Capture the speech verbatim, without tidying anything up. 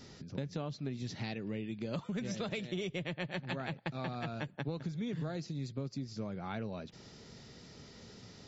That's awesome that he just had it ready to go. It's yeah, like, yeah. yeah. Right. Uh, well, because me and Bryson used both used to like idolize